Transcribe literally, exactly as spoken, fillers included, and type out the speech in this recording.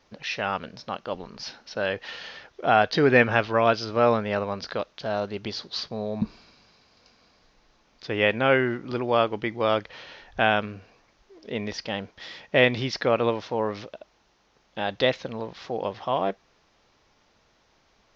shamans, night goblins. So uh, two of them have rise as well, and the other one's got uh, the abyssal swarm. So yeah, no little warg or big warg um, in this game. And he's got a level four of uh, death and a level four of high.